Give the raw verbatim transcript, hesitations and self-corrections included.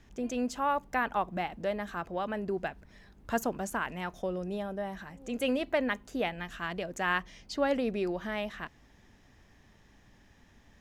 จริงๆชอบการออกแบบด้วยนะคะเพราะว่ามันดูแบบผสมผสานแนวโคโลเนียลด้วยค่ะจริงๆนี่เป็นนักเขียนนะคะเดี๋ยวจะช่วยรีวิวให้ค่ะ